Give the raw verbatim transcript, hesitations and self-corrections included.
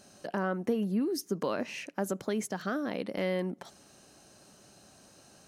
um, they used the bush as a place to hide and